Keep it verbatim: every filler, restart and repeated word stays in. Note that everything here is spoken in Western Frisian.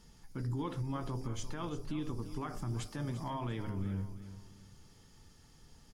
It guod moat op 'e stelde tiid op it plak fan bestimming ôflevere wurde.